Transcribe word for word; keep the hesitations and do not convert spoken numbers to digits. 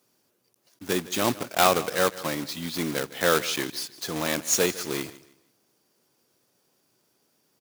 They jump out of airplanes using their parachutes to land safely.